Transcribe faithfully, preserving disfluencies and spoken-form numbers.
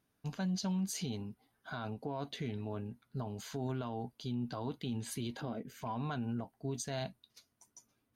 五分鐘前行過屯門龍富路見到電視台訪問六姑姐